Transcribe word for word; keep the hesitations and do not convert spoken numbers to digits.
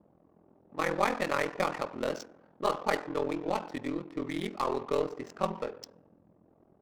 My wife and I felt helpless, not quite knowing what to do to relieve our girl's discomfort.